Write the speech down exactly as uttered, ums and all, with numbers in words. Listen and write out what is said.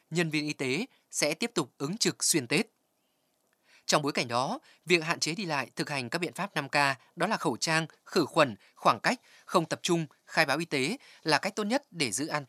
nhân viên y tế sẽ tiếp tục ứng trực xuyên Tết. Trong bối cảnh đó, việc hạn chế đi lại thực hành các biện pháp năm K đó là khẩu trang, khử khuẩn, khoảng cách, không tập trung, khai báo y tế là cách tốt nhất để giữ an